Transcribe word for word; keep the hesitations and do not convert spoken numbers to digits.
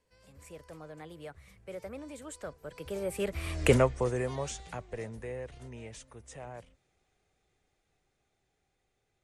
En cierto modo un alivio, pero también un disgusto, porque quiere decir que no podremos aprender ni escuchar